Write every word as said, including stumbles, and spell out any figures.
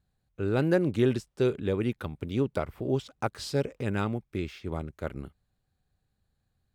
London Guilds تہٕ لیوری کمپنیَو طرفہٕ اوس اکثر انعامہٕ پیش یِوان کرنہٕ۔